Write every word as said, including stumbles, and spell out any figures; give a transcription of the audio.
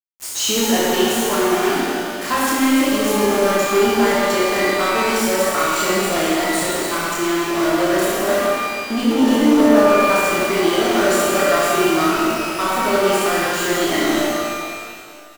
Choose a base plan. Customize it using over twenty-five different property source options like extra potassium or liver support. You can even go over custom video or a super recipe model. Possibilities are truly endless.